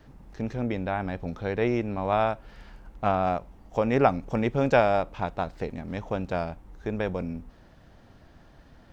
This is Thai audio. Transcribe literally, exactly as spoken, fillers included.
ขึ้นเครื่องบินได้ไหมผมเคยได้ยินมาว่าคนนี้หลังคนที่เพิ่งจะผ่าตัดเสร็จเนี่ยไม่ควรจะขึ้นไปบน